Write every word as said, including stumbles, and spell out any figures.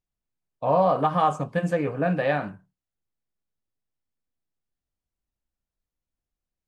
اه، لها عاصمتين زي هولندا يعني.